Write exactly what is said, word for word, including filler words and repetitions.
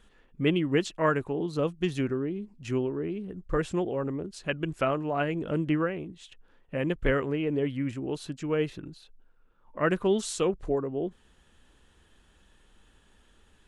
Many rich articles of bijouterie, jewelry, and personal ornaments had been found lying underanged, and apparently in their usual situations. Articles so portable